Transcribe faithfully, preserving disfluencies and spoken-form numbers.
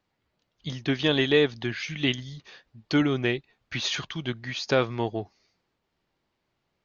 Il devient l'élève de Jules-Élie Delaunay puis surtout de Gustave Moreau.